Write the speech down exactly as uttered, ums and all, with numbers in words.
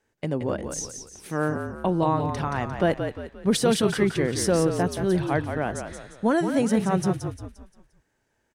in the woods, in the woods for a long, a long time, time. But, but we're social, social creatures, creatures, so, so that's, that's really hard, hard for us. us. One of the One things I found so